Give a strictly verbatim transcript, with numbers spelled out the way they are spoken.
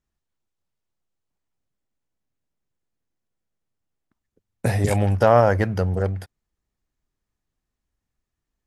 هي ممتعة جدا بجد.